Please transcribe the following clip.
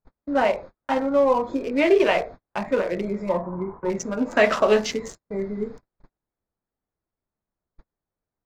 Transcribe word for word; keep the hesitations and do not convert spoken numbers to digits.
like I don't know he really like I feel like really using of replacement psychologist maybe